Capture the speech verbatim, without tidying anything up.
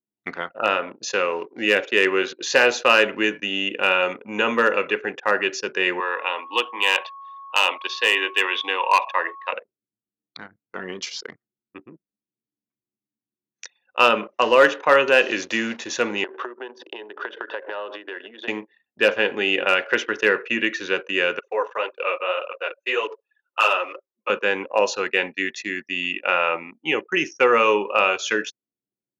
Okay. Um, so the F D A was satisfied with the um, number of different targets that they were um, looking at um, to say that there was no off-target cutting. Yeah, very interesting. Mm-hmm. Um, a large part of that is due to some of the improvements in the CRISPR technology they're using. Definitely, uh, CRISPR Therapeutics is at the uh, the forefront of, uh, of that field. Um, but then also, again, due to the um, you know pretty thorough uh, search